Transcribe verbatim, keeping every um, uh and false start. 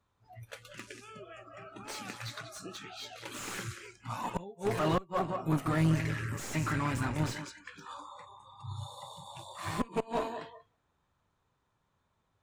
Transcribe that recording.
Oh, oh, hello, hello, with green. Synchronized that was.